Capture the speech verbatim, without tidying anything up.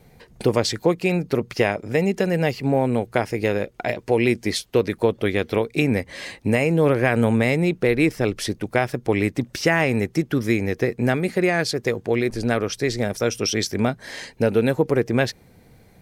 Το βασικό κίνητρο πια δεν ήταν να έχει μόνο κάθε πολίτης το δικό του γιατρό, είναι να είναι οργανωμένη η περίθαλψη του κάθε πολίτη, ποια είναι, τι του δίνεται, να μην χρειάζεται ο πολίτης να αρρωστήσει για να φτάσει στο σύστημα, να τον έχω προετοιμάσει.